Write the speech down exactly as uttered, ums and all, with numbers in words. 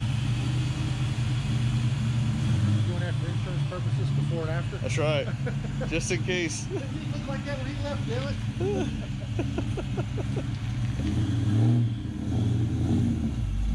Doing that for insurance purposes before and after? That's right. Just in case. Didn't he look like that when he left, damn it?